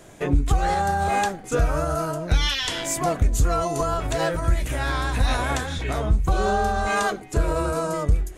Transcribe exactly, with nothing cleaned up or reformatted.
And drugged up, smoking throw of every kind. I'm fucked up.